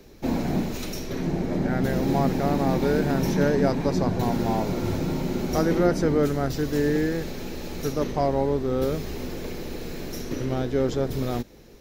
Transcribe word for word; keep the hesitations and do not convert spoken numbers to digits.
Yəni markanın adı həmişə yadda saxlanmalıdır. Kalibrasiya bölməsidir. Burada paroludur. Deməli, görsətmirəm.